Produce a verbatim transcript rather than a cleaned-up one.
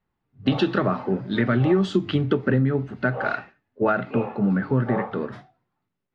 Dicho trabajo le valió su quinto premio Butaca, cuarto como mejor director.